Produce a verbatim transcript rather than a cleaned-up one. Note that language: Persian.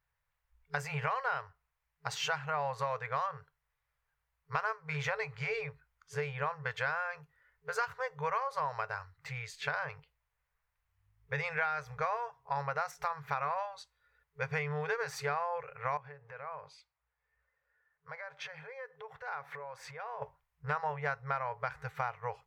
از ایرانم، از شهر آزادگان. منم بیژن گیو ز ایران به جنگ، به زخم گراز آمدم تیز چنگ. بدین رزمگاه آمدستم فراز، به پیموده بسیار راه دراز. مگر چهره دخت افراسیاب، نماید مرا بخت فرخ